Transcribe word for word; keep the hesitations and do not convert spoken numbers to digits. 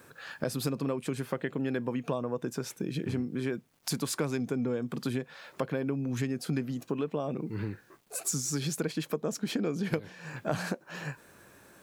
A já jsem se na tom naučil, že fakt jako mě nebaví plánovat ty cesty, že, že, že si to zkazím ten dojem, protože pak najednou může něco nevít podle plánu. Mm-hmm. Což je strašně špatná zkušenost, že jo. A,